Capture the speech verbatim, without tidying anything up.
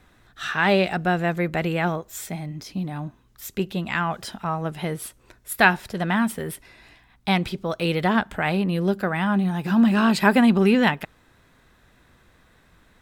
high above everybody else and, you know, speaking out all of his stuff to the masses. And people ate it up, right? And you look around and you're like, oh my gosh, how can they believe that guy?